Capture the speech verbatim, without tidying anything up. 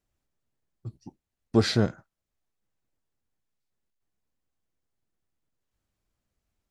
不是，